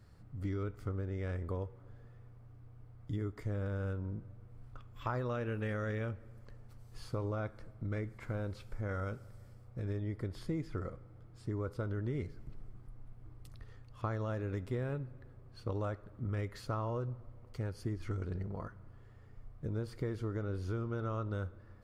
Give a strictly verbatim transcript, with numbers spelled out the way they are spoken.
view it from any angle. You can highlight an area, select make transparent, and then you can see through, see what's underneath. Highlight it again, select make solid, can't see through it anymore. In this case, we're going to zoom in on the